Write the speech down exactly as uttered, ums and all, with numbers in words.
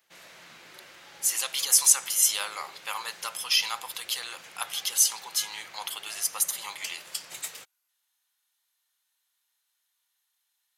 Ces applications simpliciales permettent d'approcher n'importe quelle application continue entre deux espaces triangulés.